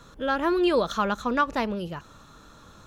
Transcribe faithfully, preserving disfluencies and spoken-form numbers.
แล้วถ้ามึงอยู่กับเขาแล้วเขานอกใจมึงอีกอะ